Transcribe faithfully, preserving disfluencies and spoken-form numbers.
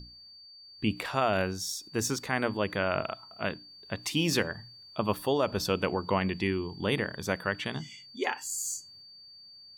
because this is kind of like a, a a teaser of a full episode that we're going to do later. Is that correct, Shannon? Yes.